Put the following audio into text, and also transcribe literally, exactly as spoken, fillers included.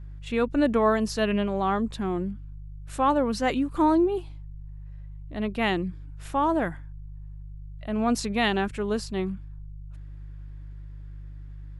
She opened the door and said in an alarmed tone, "Father, was that you calling me?" And again, "Father!" And once again, after listening,